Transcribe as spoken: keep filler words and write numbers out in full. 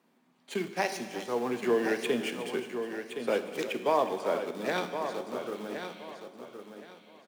Two passages I want to draw your attention to. So get your Bibles open now.